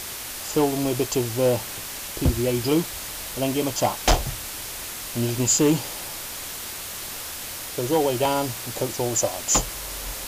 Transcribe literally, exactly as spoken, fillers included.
fill them with a bit of uh, P V A glue, and then give them a tap. And you can see it goes all the way down and coats all the sides.